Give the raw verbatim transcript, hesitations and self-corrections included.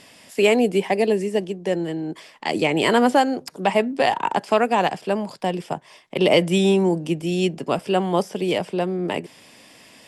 بس يعني دي حاجة لذيذة جدا ان يعني انا مثلا بحب اتفرج على افلام مختلفة، القديم والجديد، وافلام مصري، افلام